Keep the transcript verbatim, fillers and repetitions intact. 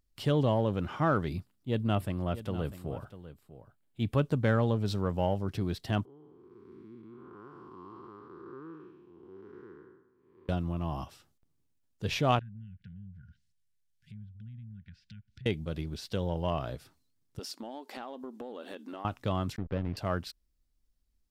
killed Olive and Harvey, he had nothing left, had to, nothing live left to live for. He put the barrel of his revolver to his temple. The gun went off. The shot had knocked him over. He was bleeding like a stuck pig, but he was still alive. The small caliber bullet had not gone through Benny's heart.